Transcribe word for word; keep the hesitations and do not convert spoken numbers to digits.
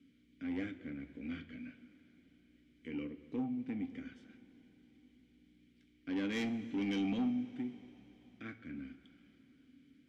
ayácana con ácana, el horcón de mi casa. Allá adentro en el monte, ácana,